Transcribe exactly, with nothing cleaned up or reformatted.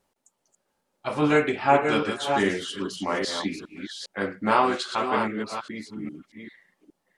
I've already had that experience with my series, and now it's happening with people.